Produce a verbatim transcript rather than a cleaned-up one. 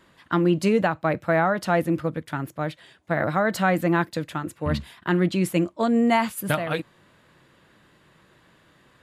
And we do that by prioritising public transport, prioritising active transport, mm. and reducing unnecessary... Now, I-